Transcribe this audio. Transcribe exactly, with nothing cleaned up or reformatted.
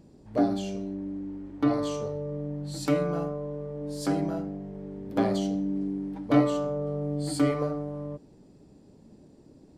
baixo, baixo, cima, cima, baixo, baixo, cima.